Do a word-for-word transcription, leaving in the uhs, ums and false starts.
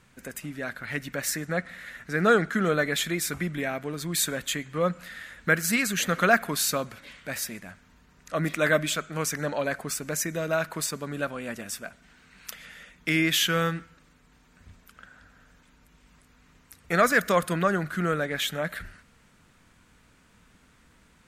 hívják a hegyi beszédnek. Ez egy nagyon különleges rész a Bibliából, az Új Szövetségből, mert ez Jézusnak a leghosszabb beszéde. Amit legalábbis valószínűleg nem a leghosszabb beszéde, a leghosszabb, ami le van jegyezve. És euh, én azért tartom nagyon különlegesnek,